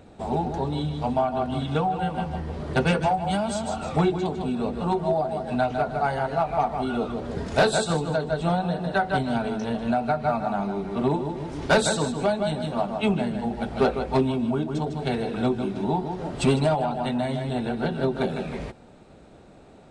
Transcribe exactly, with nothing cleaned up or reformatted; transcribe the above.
Oh, only a man of the low level. The Bebonians wait to be the Rubuari and Nagataya Lapa Pido. That's so that John and Takinari and Nagatana Guru. That's so twenty you know, only wait to carry Loki, Junior and nine eleven, okay.